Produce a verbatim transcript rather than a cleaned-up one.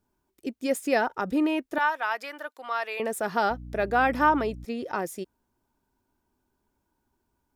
इत्यस्य अभिनेत्रा राजेन्द्रकुमारेण सह प्रगाढा मैत्री आसीत्।